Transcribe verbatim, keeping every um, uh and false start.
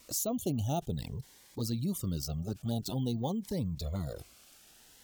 Something happening was a euphemism that meant only one thing to her.